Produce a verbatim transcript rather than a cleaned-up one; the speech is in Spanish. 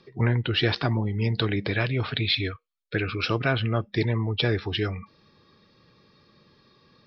un entusiasta movimiento literario frisio, pero sus obras no obtienen mucha difusión.